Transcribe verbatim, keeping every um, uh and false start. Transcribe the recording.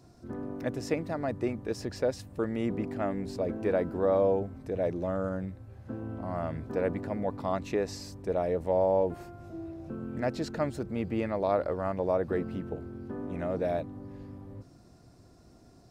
At the same time, I think the success for me becomes like, did I grow? Did I learn? Um, did I become more conscious? Did I evolve? And that just comes with me being a lot around a lot of great people, you know, that